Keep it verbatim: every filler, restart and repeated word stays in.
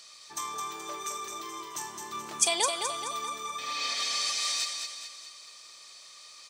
चलो